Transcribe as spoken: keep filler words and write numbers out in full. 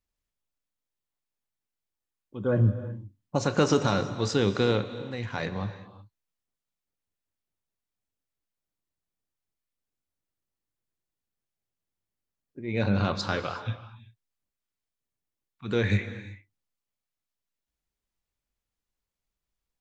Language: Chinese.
不对，哈萨克斯坦不是有个内海吗？这个应该很好猜吧？不对，